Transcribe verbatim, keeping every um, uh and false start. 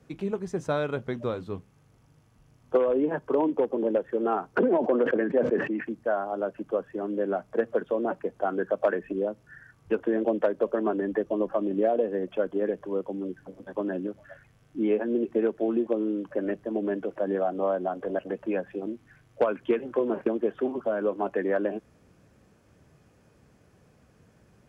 ¿Y qué es lo que se sabe respecto a eso? Todavía es pronto con relación a, o con referencia específica a la situación de las tres personas que están desaparecidas. Yo estoy en contacto permanente con los familiares, de hecho ayer estuve comunicándome con ellos, y es el Ministerio Público el que en este momento está llevando adelante la investigación. Cualquier información que surja de los materiales